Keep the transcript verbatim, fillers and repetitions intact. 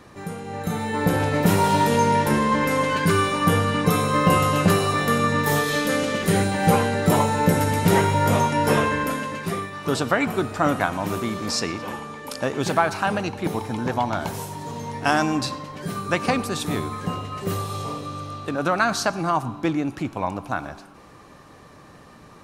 There was a very good programme on the B B C. It was about how many people can live on Earth. And they came to this view. You know, there are now seven and a half billion people on the planet.